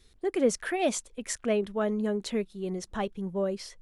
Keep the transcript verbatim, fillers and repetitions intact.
"Look at his crest!" exclaimed one young turkey in his piping voice.